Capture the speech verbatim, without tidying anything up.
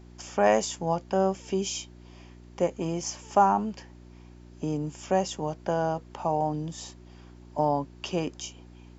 freshwater fish that is farmed in freshwater ponds or cages